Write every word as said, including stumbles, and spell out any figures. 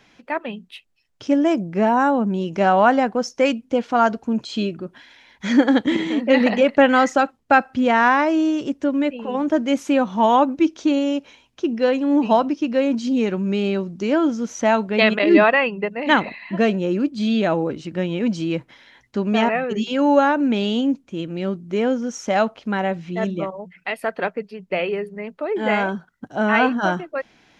Basicamente. Que legal, amiga. Olha, gostei de ter falado contigo. Eu liguei para nós só papear e, e tu me Sim, conta desse hobby que, que ganha um sim. hobby que ganha dinheiro. Meu Deus do céu, Que é ganhei o... melhor ainda, né? Não, ganhei o dia hoje, ganhei o dia. Tu me Maravilha. abriu a mente. Meu Deus do céu, que É maravilha. bom essa troca de ideias, né? Pois é. Ah, Aí aham. qualquer coisa.